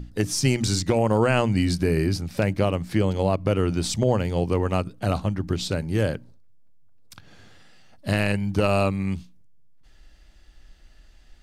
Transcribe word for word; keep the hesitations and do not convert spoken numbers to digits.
it seems, is going around these days, and thank God I'm feeling a lot better this morning, although we're not at one hundred percent yet. And um,